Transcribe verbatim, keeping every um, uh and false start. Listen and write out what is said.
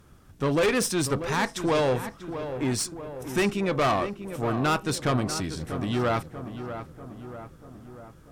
The latest is the, the Pac twelve is, is thinking about, thinking for about not this coming season, for the year after.